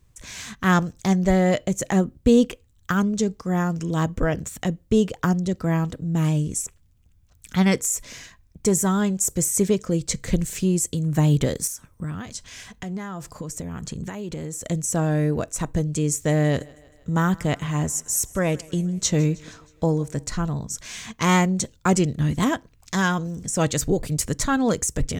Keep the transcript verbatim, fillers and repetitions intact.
Um, and the it's a big underground labyrinth, a big underground maze. And it's designed specifically to confuse invaders, right? And now, of course, there aren't invaders. And so what's happened is the market has spread into all of the tunnels. And I didn't know that. Um, so I just walk into the tunnel expecting